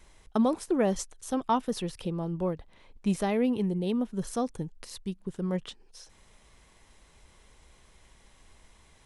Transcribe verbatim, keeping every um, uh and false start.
Amongst the rest, some officers came on board, desiring in the name of the Sultan to speak with the merchants.